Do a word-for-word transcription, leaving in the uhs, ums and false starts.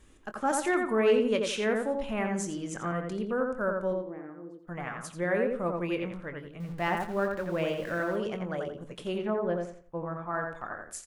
A cluster of grave yet cheerful pansies on a deeper purple ground was pronounced very appropriate and pretty, and Beth worked away early and late with occasional lifts over hard parts.